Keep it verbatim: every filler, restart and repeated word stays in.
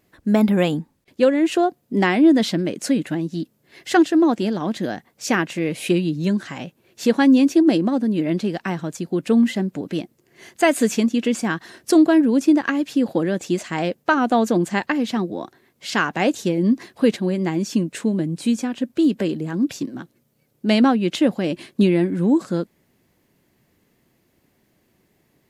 Mentoring。 有人说，男人的审美最专一，上至耄耋老者，下至学语婴孩，喜欢年轻美貌的女人这个爱好几乎终身不变。在此前提之下，纵观如今的 I P 火热题材，霸道总裁爱上我、傻白甜会成为男性出门居家之必备良品吗？美貌与智慧，女人如何